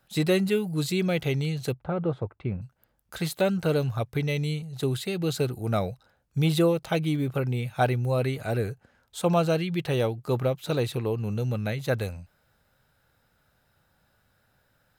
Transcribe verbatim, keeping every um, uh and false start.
जिदाइनजौ गुजि मायथाइनि जोबथा दशकथिं खृष्टान धोरोम हाबफैनायनि जौसे बोसोर उनाव मिज' थागिबिफोरनि हारिमुआरि आरो समाजारि बिथायाव गोब्राब सोलायसोल' नुनो मोननाय जादों।